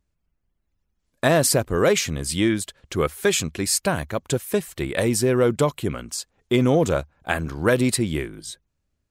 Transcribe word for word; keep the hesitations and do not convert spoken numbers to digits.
Air separation is used to efficiently stack up to fifty A zero documents in order and ready to use.